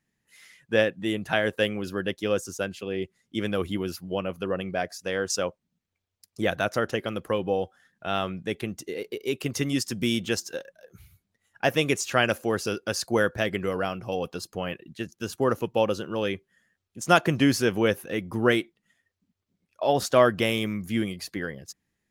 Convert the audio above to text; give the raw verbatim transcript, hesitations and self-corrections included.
that the entire thing was ridiculous, essentially, even though he was one of the running backs there. So yeah, that's our take on the Pro Bowl. Um, they can, it, it continues to be just, uh, I think it's trying to force a, a square peg into a round hole at this point. Just the sport of football doesn't really, it's not conducive with a great all-star game viewing experience.